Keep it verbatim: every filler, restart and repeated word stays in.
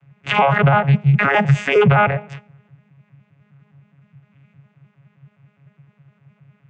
Talk about it. You have to say about it.